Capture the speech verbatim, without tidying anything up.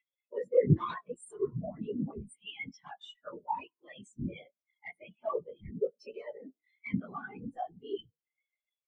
Was there not a summer morning when his hand touched her white lace mitt as they held the hymn book together, and the lines unbeat?